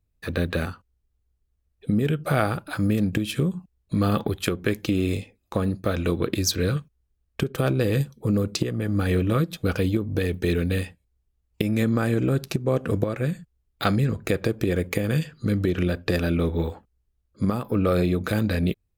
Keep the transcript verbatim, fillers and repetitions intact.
adada. Miti pa amin ducu ma ocope ki kony pa lobo Israel tutwalle onongo tye me mayo loc wek eyub be bedone. Inge mayo loc ki bot obote, amin okete pire kene me bedo latela lobo ma oloyo Uganda ni